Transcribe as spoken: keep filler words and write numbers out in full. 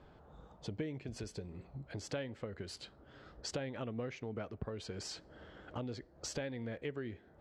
So being consistent and staying focused, staying unemotional about the process, understanding that every